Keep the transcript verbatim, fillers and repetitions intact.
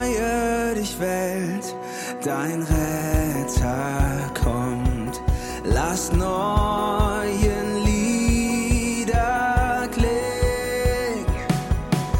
dich Welt, dein Retter kommt, lass neuen